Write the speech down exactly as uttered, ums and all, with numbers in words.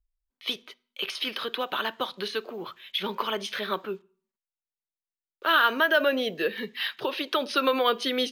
Vite, exfiltre-toi par la porte de secours. Je vais encore la distraire un peu. Ah, Madame Onide, profitons de ce moment intimiste